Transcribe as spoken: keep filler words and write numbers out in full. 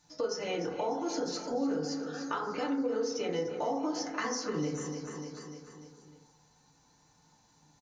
poseen ojos oscuros, aunque algunos tienen ojos azules.